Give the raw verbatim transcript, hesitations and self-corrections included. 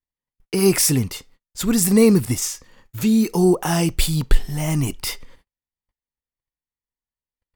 Excellent. So what is the name of this? V O I P Planet.